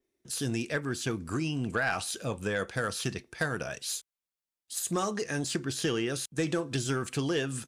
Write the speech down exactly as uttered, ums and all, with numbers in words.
in the ever-so-green grass of their parasitic paradise. Smug and supercilious, they don't deserve to live,